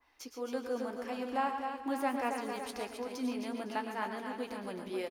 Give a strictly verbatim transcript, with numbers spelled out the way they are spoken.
थिखौ लोगो मोनखायोब्ला मोजां गाज्रिनि फिथाइखौ दिनैनो मोनलांजानो लुबैदोंमोन बियो।